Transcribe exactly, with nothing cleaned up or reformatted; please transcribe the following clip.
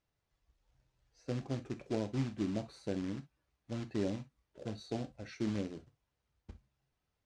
cinquante-trois rue de Marsanet, vingt et un, trois cents à Chenèves